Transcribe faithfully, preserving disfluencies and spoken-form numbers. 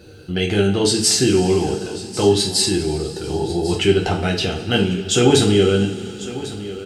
每个人都是赤裸裸的，都是赤裸裸的。我我我觉得坦白讲，那你所以为什么有人？